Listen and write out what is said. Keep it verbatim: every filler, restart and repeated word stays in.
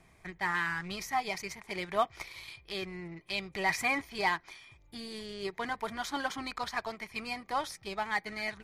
Santa Misa, y así se celebró en, en Plasencia. Y bueno, pues no son los únicos acontecimientos que van a tener